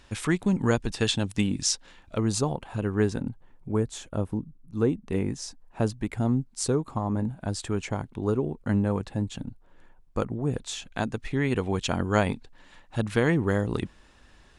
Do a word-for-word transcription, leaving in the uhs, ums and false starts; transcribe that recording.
A frequent repetition of these, a result had arisen, which of late days has become so common as to attract little or no attention, but which, at the period of which I write, had very rarely